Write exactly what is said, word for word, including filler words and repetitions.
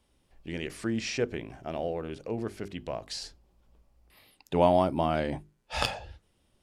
You're going to get free shipping on all orders over fifty bucks. Do I want my